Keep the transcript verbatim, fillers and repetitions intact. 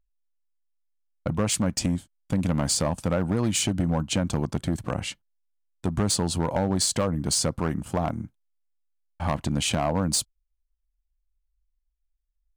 I brushed my teeth, thinking to myself that I really should be more gentle with the toothbrush. The bristles were always starting to separate and flatten. I hopped in the shower and